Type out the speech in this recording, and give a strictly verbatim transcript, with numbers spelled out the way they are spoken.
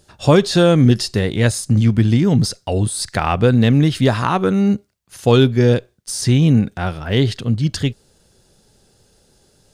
Heute mit der ersten Jubiläumsausgabe, nämlich wir haben Folge zehn erreicht und die trägt